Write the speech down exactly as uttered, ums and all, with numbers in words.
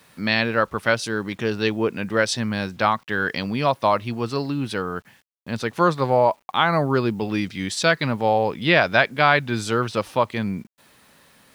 mad at our professor because they wouldn't address him as doctor, and we all thought he was a loser. And it's like, first of all, I don't really believe you. Second of all, yeah, that guy deserves a fucking